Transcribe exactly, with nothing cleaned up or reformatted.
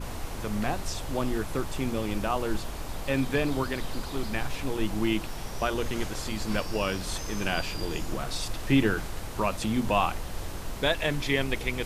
The Mets, one year, thirteen million dollars. And then we're going to conclude National League Week by looking at the season that was in the National League West. Peter, brought to you by BetMGM, the king of